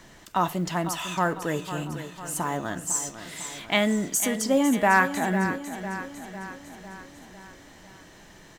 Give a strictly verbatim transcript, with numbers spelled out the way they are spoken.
oftentimes heartbreaking silence. And so today I'm back. I'm